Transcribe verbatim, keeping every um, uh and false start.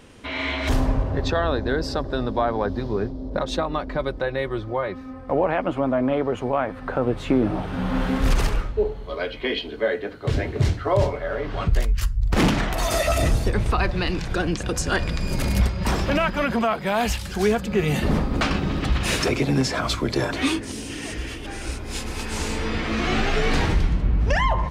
Hey, Charlie, there is something in the Bible I do believe. Thou shalt not covet thy neighbor's wife. Well, what happens when thy neighbor's wife covets you? Well, education's a very difficult thing to control, Harry. One thing... There are five men with guns outside. They're not gonna come out, guys. We have to get in. If they get in this house, we're dead.